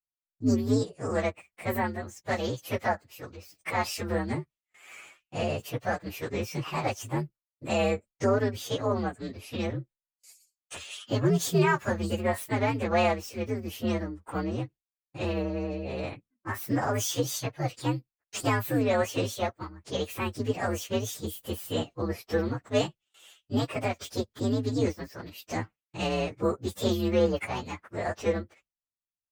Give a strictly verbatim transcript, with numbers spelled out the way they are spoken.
ilgi olarak kazandığımız parayı çöpe atmış oluyorsun. Karşılığını e, çöpe atmış oluyorsun. Her açıdan e, doğru bir şey olmadığını düşünüyorum. E, bunun için ne yapabiliriz? Aslında ben de bayağı bir süredir düşünüyorum bu konuyu. E, aslında alışveriş yaparken plansız bir alışveriş yapmamak gerek. Sanki bir alışveriş listesi oluşturmak ve ne kadar tükettiğini biliyorsun sonuçta. E, bu bir tecrübeyle kaynaklı. Atıyorum